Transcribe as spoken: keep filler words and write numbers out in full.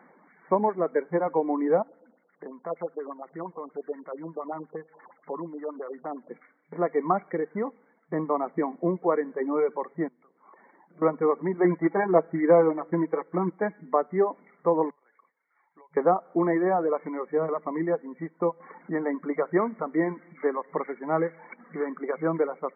Somos la tercera comunidad en tasas de donación con setenta y uno donantes por un millón de habitantes. Es la que más creció en donación, un cuarenta y nueve por ciento. Durante dos mil veintitrés la actividad de donación y trasplantes batió todos los récords, lo que da una idea de la generosidad de las familias, insisto, y en la implicación también de los profesionales y la implicación de las